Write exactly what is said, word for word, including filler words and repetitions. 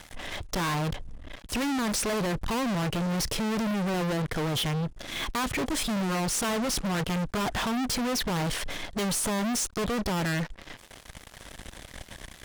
died. Three months later, Paul Morgan was killed in a railroad collision. After the funeral, Cyrus Morgan brought home to his wife their son's little daughter,